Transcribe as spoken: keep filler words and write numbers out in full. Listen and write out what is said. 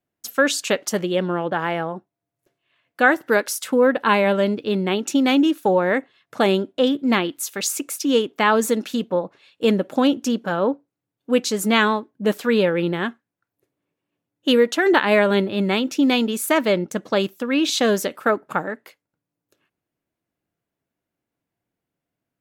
first trip to the Emerald Isle. Garth Brooks toured Ireland in nineteen ninety-four, playing eight nights for sixty-eight thousand people in the Point Depot, which is now the Three Arena. He returned to Ireland in nineteen ninety-seven to play three shows at Croke Park.